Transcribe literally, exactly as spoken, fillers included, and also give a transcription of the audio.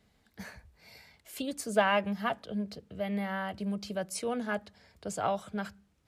viel zu sagen hat und wenn er die Motivation hat, das auch nach